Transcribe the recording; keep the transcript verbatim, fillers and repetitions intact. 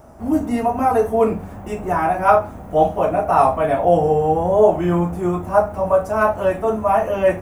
อุ้ยดีมากๆเลยคุณอีกอย่างนะครับผมเปิดหน้าต่างไปเนี่ยโอ้โหวิวทิวทัศน์ธรรมชาติเอ่ยต้นไม้เอ่ย